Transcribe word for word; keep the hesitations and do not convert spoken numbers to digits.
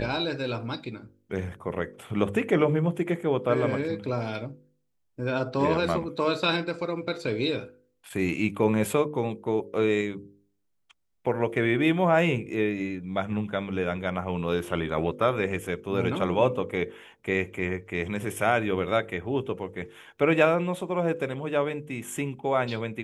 reales de las máquinas. Es correcto. Los tickets, los mismos tickets que botaba la Sí, máquina. claro. A Sí, todos hermano. esos, toda esa gente fueron perseguidas. Sí, y con eso, con, con, eh, por lo que vivimos ahí, eh, más nunca le dan ganas a uno de salir a votar, de ejercer tu derecho al Bueno, voto, que, que, que, que es necesario, ¿verdad? Que es justo, porque... Pero ya nosotros eh, tenemos ya veinticinco años,